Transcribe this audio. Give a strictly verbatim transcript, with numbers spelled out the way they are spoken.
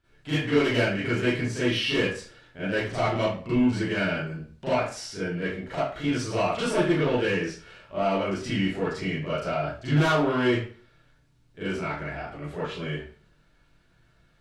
get good again because they can say shit and they can talk about boobs again and butts and they can cut penises off, just like the good old days uh, when it was T V fourteen. But uh, do not worry, it is not going to happen, unfortunately.